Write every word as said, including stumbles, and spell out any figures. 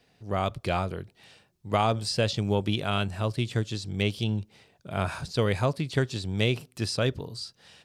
Rob Goddard. Rob's session will be on healthy churches making, uh, sorry, healthy churches make disciples.